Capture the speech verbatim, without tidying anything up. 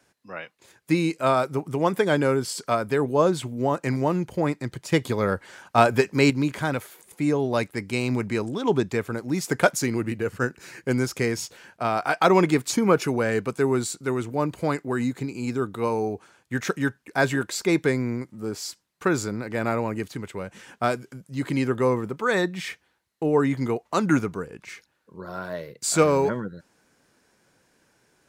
Right. The uh the, the one thing I noticed, uh there was one in one point in particular uh that made me kind of feel like the game would be a little bit different. At least the cutscene would be different in this case. Uh I, I don't want to give too much away, but there was there was one point where you can either go you're tr- you're as you're escaping this prison. Again, I don't want to give too much away. Uh you can either go over the bridge or you can go under the bridge. Right. So I remember that.